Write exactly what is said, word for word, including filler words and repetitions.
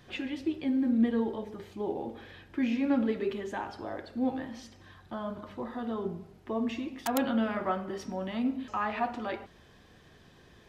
she'll just be in the middle of the floor, presumably because that's where it's warmest, um, for her little bum cheeks. I went on a run this morning. I had to like